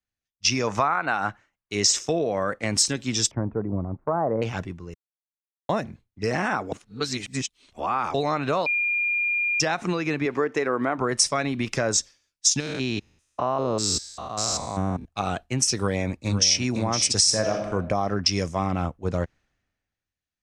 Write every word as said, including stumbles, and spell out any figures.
Giovanna is four, and Snooki just turned thirty-one on Friday. Happy belated one. Yeah. Well, was he just, wow. Full on adult. Definitely going to be a birthday to remember. It's funny because Snooki follows us on uh, Instagram, and she wants to set up her daughter Giovanna with our